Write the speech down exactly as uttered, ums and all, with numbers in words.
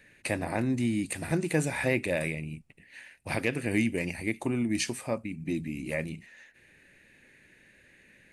كان عندي كان عندي كذا حاجة يعني، وحاجات غريبة يعني، حاجات كل اللي بيشوفها بي بي بي يعني.